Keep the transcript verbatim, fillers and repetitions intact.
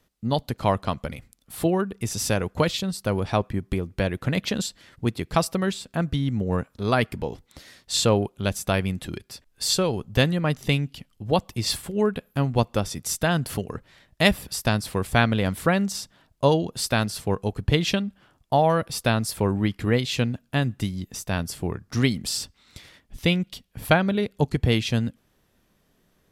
not the car company. Ford is a set of questions that will help you build better connections with your customers and be more likable. So let's dive into it. So then you might think, what is Ford and what does it stand for? F stands for family and friends, O stands for occupation, R stands for recreation, and D stands for dreams. Think family, occupation,